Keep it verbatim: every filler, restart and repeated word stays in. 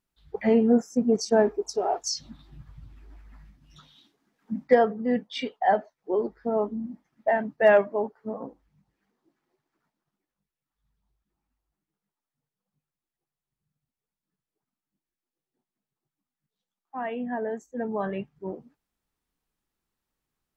ওটাই হচ্ছে কিছু আর কিছু আছে। W T F welcome, Vampire welcome. Hi, hello, assalamu alaikum.